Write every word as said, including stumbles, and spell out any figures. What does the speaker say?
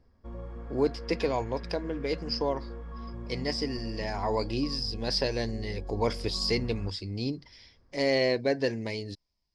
وتتكل على الله تكمل بقية مشوارها. الناس العواجيز مثلا، كبار في السن، المسنين، آه بدل ما ينزلوا